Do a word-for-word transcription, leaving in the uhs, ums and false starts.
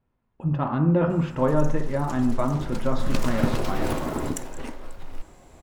Unter anderem steuerte er einen Band zur Justifiers bei.